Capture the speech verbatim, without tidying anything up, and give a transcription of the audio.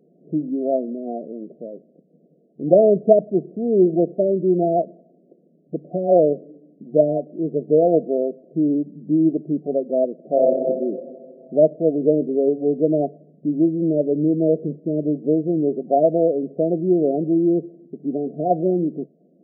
who you are now in Christ. And then in chapter three, we're finding out the power that is available to be the people that God has called us to be. So that's what we're going to do. We're going to be reading out the New American Standard Version. There's a Bible in front of you or under you. If you don't have one, you can